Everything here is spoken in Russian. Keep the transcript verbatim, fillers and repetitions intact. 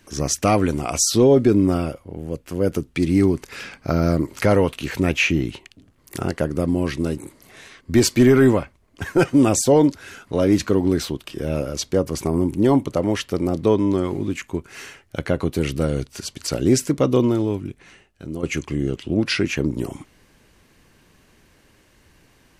заставлено, особенно вот в этот период э, коротких ночей, а, когда можно без перерыва на сон ловить круглые сутки. А спят в основном днем, потому что на донную удочку, как утверждают специалисты по донной ловле, ночью клюет лучше, чем днем.